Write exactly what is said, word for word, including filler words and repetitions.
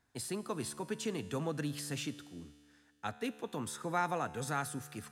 i synkovi z kopičiny do modrých sešitků a ty potom schovávala do zásuvky v